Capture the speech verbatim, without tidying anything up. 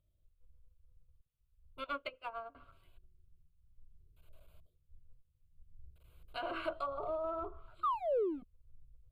Mhm, T K. Eh, oh.